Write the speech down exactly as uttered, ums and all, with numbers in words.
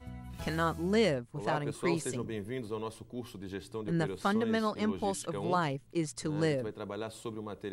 cannot live without Olá, pessoal, increasing. Sejam bem-vindos ao nosso curso de gestão de and the fundamental impulse of life is to live. A gente vai trabalhar sobre o material